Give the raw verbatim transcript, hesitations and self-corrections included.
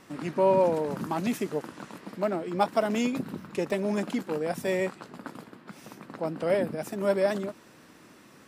Un equipo magnífico. Bueno, y más para mí, que tengo un equipo de hace... ¿Cuánto es? De hace nueve años.